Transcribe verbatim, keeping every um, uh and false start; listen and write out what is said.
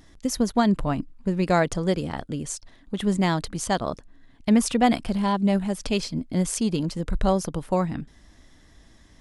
This was one point, with regard to Lydia at least, which was now to be settled, and Mister Bennet could have no hesitation in acceding to the proposal before him.